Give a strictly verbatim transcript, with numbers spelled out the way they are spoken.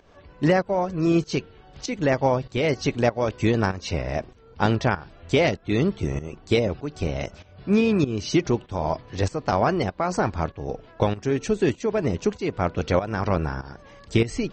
Lego ni chik, chik lego ge chik lego gyu nang che, ang zha ge dun dun ge gu ge, ni ni xi zhuk to, resa dawan ne basan pardu, gong zhui chu zui chu ba ne zhuk ji pardu zhewa nang ro na, ge si